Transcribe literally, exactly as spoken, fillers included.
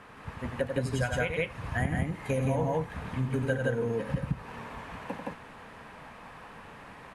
picked up his jacket and came out into the road.